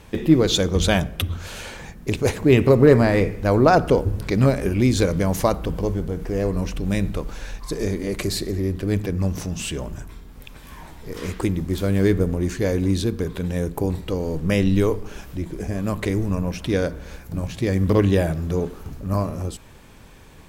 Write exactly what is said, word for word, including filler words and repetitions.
L'obiettivo è sacrosanto. Il, quindi il problema è, da un lato, che noi l'I S E E l'abbiamo fatto proprio per creare uno strumento eh, che evidentemente non funziona, e quindi bisognerebbe modificare l'I S E E per tenere conto meglio di, eh, no, che uno non stia, non stia imbrogliando, no?